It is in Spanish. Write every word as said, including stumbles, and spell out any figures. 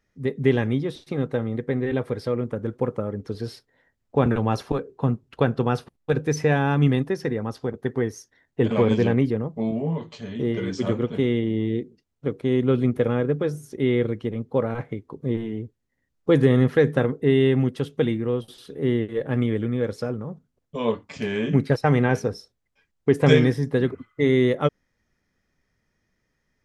de- del anillo, sino también depende de la fuerza de voluntad del portador. Entonces, cuando más fue, con- cuanto más fuerte sea mi mente, sería más fuerte pues el El poder del anillo. anillo, ¿no? Uh, ok, Eh, pues yo creo interesante. que creo que los linterna verde pues eh, requieren coraje, co- eh, pues deben enfrentar eh, muchos peligros eh, a nivel universal, ¿no? Ok. Muchas amenazas. Pues también Ten- necesita yo creo que